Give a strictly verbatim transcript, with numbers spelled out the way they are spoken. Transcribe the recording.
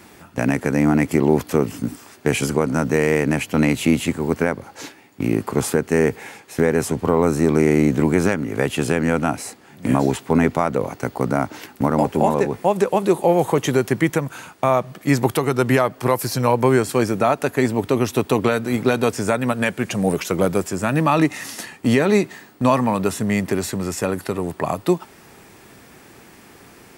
Da nekada ima neki luft od pet šest godina gde nešto neće ići kako treba. I kroz sve te sfere su prolazile i druge zemlje, veće zemlje od nas. Ima uspona i padova, tako da moramo tu malo... Ovde ovo hoću da te pitam i zbog toga da bi ja profesionalno obavio svoj zadatak i zbog toga što to i gledaoce zanima, ne pričam uvek što gledaoce zanima, ali je li normalno da se mi interesujemo za selektorovu platu?